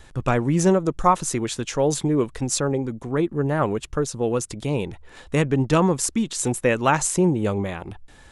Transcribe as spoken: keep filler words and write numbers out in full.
But by reason of the prophecy which the Trolls knew of concerning the great renown which Percival was to gain, they had been dumb of speech since they had last seen the young man.